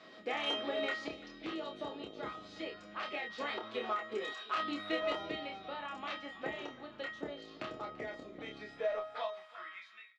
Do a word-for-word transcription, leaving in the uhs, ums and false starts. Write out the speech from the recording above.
Dangling that shit, P O told me drop shit. I got drink in my bitch. I be sipping spinach, but I might just bang with the trish. I got some bitches that'll fuck